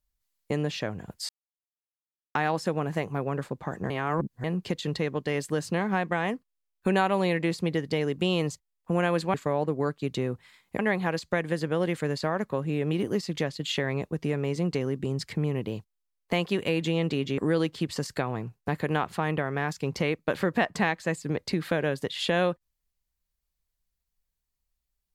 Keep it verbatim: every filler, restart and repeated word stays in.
in the show notes. I also want to thank my wonderful partner, Brian, Kitchen Table Days listener. Hi, Brian, who not only introduced me to the Daily Beans, but when I was wondering for all the work you do, wondering how to spread visibility for this article, he immediately suggested sharing it with the amazing Daily Beans community. Thank you, A G and D G. It really keeps us going. I could not find our masking tape, but for pet tax, I submit two photos that show